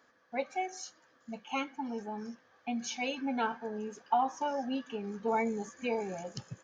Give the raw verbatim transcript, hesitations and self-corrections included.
British mercantilism and trade monopolies also weakened during this period.